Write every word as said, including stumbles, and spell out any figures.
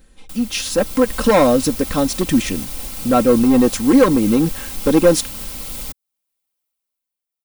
each separate clause of the Constitution, not only in its real meaning, but against